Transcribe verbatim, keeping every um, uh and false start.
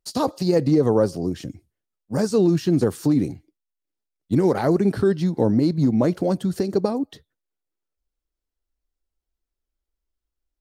Stop the idea of a resolution. Resolutions are fleeting. You know what I would encourage you, or maybe you might want to think about?